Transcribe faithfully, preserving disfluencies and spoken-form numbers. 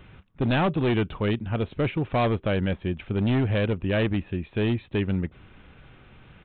The now-deleted tweet had a special Father's Day message for the new head of the A B C C, Stephen McPhee.